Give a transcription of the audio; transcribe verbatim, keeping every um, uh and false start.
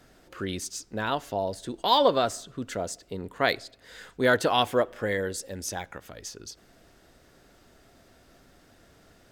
Priests now falls to all of us who trust in Christ. We are to offer up prayers and sacrifices.